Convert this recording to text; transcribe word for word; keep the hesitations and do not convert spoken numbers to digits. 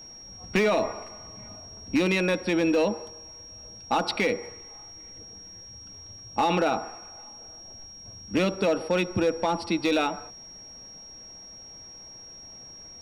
প্রিয় ইউনিয়ন নেতৃবৃন্দ, আজকে আমরা বৃহত্তর ফরিদপুরের পাঁচটি জেলা